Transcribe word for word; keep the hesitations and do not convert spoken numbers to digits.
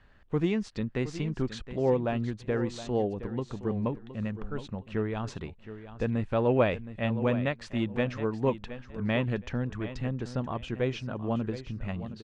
For the instant, they seemed to explore Lanyard's very soul with a look of remote and impersonal curiosity. Then they fell away, and when next the adventurer looked, the man had turned to attend to some observation of one of his companions.